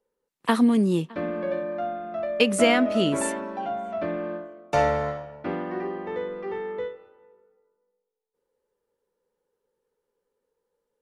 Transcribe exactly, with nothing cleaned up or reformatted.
Harmonier. Exam piece.